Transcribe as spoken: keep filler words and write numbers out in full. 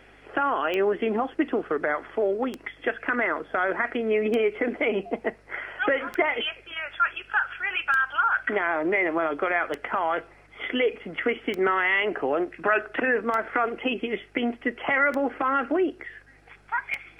I was in hospital for about four weeks, just come out, so Happy New Year to me. But oh, Happy New Year, right. You, that's really bad luck. No, and then when I got out of the car, I slipped and twisted my ankle and broke two of my front teeth. It's been a terrible five weeks. That is